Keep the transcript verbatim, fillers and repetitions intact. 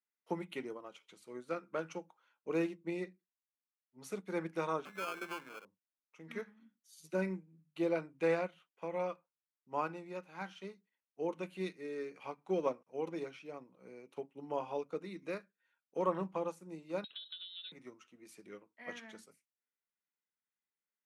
komik geliyor bana açıkçası. O yüzden ben çok oraya gitmeyi Mısır piramitleri haricinde değerli bulmuyorum. Çünkü Hı hı. sizden gelen değer, para, maneviyat her şey oradaki, eee, hakkı olan, orada yaşayan, eee, topluma, halka değil de oranın parasını yiyen gidiyormuş gibi hissediyorum açıkçası. Evet.